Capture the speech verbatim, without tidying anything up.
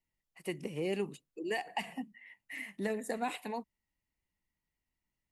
هتديها له؟ مش لا. لو سمحت ممكن.